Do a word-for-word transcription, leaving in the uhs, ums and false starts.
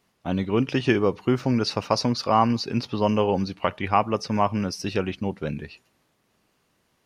Eine gründliche Überprüfung des Verfassungsrahmens, insbesondere um sie praktikabler zu machen, ist sicherlich notwendig.